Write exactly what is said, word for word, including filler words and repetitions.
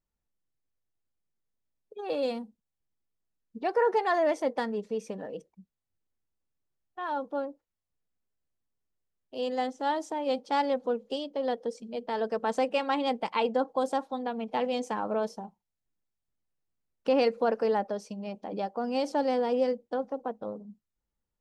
Sí, yo creo que no debe ser tan difícil, ¿lo viste? Ah, pues, y la salsa y echarle el pulquito y la tocineta. Lo que pasa es que imagínate, hay dos cosas fundamental bien sabrosas, que es el puerco y la tocineta. Ya con eso le da ahí el toque para todo.